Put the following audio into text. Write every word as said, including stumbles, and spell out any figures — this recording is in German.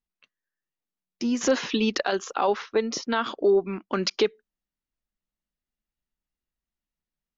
Diese flieht als Aufwind nach oben und gibt